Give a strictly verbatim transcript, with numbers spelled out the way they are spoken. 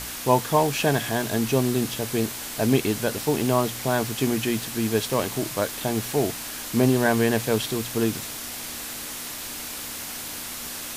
While Kyle Shanahan and John Lynch have been admitted that the forty-niners plan for Jimmy G to be their starting quarterback came before, many around the N F L still to believe the